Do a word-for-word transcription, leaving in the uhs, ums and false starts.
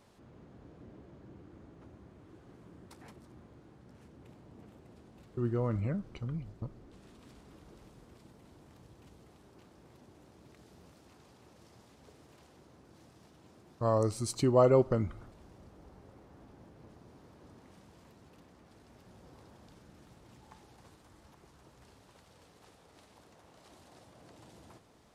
Do we go in here? Can we? Oh. Oh, this is too wide open.